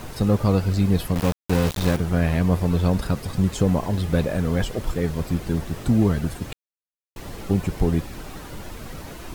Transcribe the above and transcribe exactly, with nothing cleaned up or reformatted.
we dan ook hadden gezien is van dat uh, ze zeiden van Herman van der Zand gaat toch niet zomaar anders bij de N O S opgeven wat hij doet, de Tour, doet verkeerd, rondje politiek.